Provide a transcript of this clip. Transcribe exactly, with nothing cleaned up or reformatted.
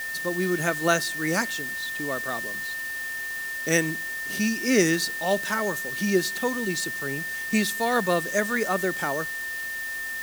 but we would have less reactions to our problems. And he is all-powerful. He is totally supreme. He is far above every other power.